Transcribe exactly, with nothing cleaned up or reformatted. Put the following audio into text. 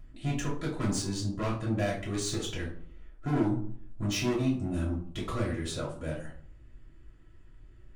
He took the quinces and brought them back to his sister, who, when she had eaten them, declared herself better.